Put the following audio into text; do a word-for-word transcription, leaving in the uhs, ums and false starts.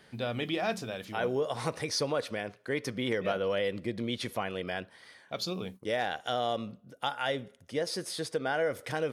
And uh, maybe add to that if you want. I will. Oh, thanks so much, man. Great to be here, yeah. by the way, and good to meet you finally, man. Absolutely. Yeah. Um, I, I guess it's just a matter of kind of